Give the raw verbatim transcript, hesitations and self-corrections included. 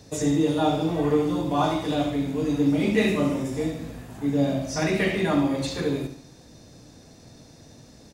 செய்து எல்லாருக்கும் ஒரு இதுவும் பாதிக்கலை அப்படிங்கும்போது இதை மெயின்டைன் பண்ணுறதுக்கு இதை சரி கட்டி நாம் வச்சுக்கிறது